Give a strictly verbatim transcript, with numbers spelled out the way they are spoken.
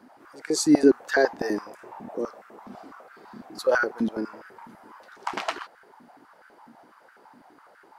You can see it's a tad thin, but that's what happens when